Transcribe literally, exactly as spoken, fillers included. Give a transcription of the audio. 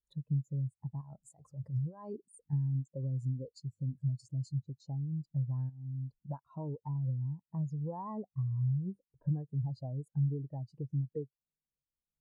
talking to us about sex workers' rights and the ways in which he thinks legislation should change around that whole area, as well as promoting her shows. I'm really glad she gives them a big